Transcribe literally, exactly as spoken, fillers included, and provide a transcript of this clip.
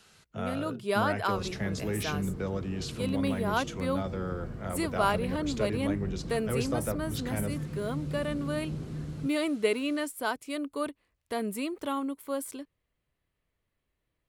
مےٚ uh, لوٚگ یاد آوری ہُنٛد احساس ییٚلہِ مےٚ یاد پیوٚو زِ واریاہن ؤرین تنظیمس منٛز مےٚ سۭتۍ کٲم کرن وٲلۍ میٲنۍ دیرینہ ساتھین کوٚر تنظیٖم ترٛاونُک فٲصلہٕ۔